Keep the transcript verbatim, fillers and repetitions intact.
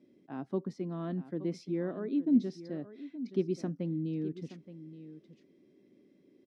uh, focusing on uh, for focusing this year, or even just to, to give you something new to